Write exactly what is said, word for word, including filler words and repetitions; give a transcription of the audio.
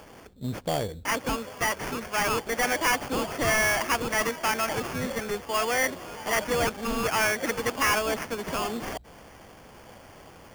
inspired. I think that she's right. The Democrats need to have a united front on issues and move forward, and I feel like we are going to be the catalyst for the change.